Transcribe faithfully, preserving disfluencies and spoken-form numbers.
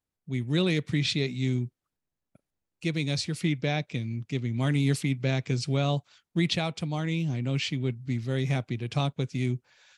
we really appreciate you giving us your feedback and giving Marnie your feedback as well. Reach out to Marnie. I know she would be very happy to talk with you.